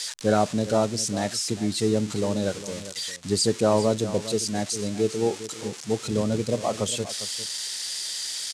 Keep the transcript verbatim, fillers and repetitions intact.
फिर आपने कहा कि स्नैक्स के पीछे ही हम खिलौने रखते हैं, जिससे क्या होगा, जब बच्चे स्नैक्स लेंगे तो वो वो खिलौने की तरफ आकर्षित